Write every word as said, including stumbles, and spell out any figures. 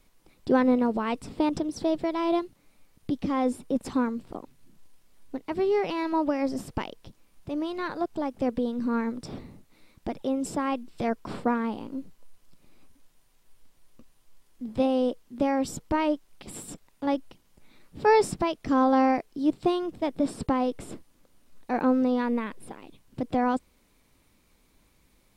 Do you want to know why it's Phantom's favorite item? Because it's harmful. Whenever your animal wears a spike, they may not look like they're being harmed, but inside they're crying. They, there are spikes, like for a spike collar, you think that the spikes are only on that side, but they're also